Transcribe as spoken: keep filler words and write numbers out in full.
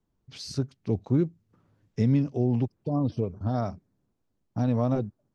sık dokuyup emin olduktan sonra, ha, hani bana